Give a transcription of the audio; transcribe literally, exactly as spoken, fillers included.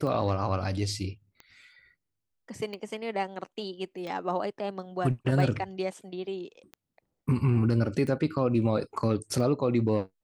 Itu awal-awal aja sih. Kesini-kesini udah ngerti gitu ya bahwa itu emang buat Udah ngerti, kebaikan dia sendiri. udah ngerti tapi kalau di mau kalau selalu kalau dibawa